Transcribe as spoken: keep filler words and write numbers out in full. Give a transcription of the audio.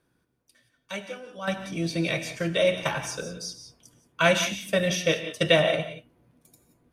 I don't like using extra day passes. I should finish it today.